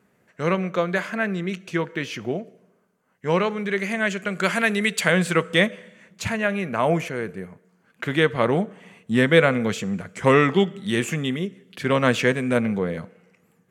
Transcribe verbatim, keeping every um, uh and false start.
여러분 가운데 하나님이 기억되시고 여러분들에게 행하셨던 그 하나님이 자연스럽게 찬양이 나오셔야 돼요. 그게 바로 예배라는 것입니다. 결국 예수님이 드러나셔야 된다는 거예요.